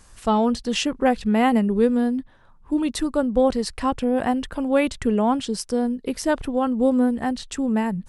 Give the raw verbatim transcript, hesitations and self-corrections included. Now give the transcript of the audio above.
found the shipwrecked men and women, whom he took on board his cutter and conveyed to Launceston, except one woman and two men,